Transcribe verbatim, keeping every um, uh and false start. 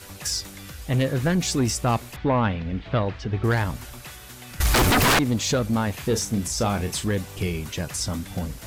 and it eventually stopped flying and fell to the ground. I even shoved my fist inside its rib cage at some point.